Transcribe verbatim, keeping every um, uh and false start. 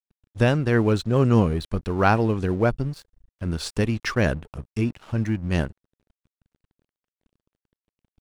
Then there was no noise but the rattle of their weapons and the steady tread of eight hundred men.